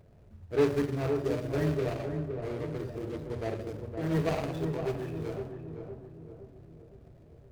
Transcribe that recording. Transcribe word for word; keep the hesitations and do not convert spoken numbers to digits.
Rezygnare z węgla, europejskiej gospodarce, ponieważ